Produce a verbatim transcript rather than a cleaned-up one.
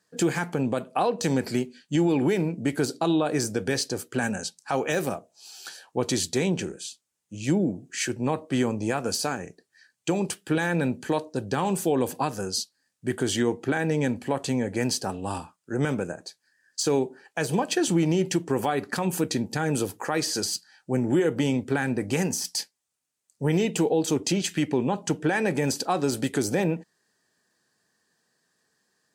to happen, but ultimately you will win because Allah is the best of planners. However, what is dangerous, you should not be on the other side. Don't plan and plot the downfall of others because you're planning and plotting against Allah. Remember that. So as much as we need to provide comfort in times of crisis when we're being planned against, we need to also teach people not to plan against others, because then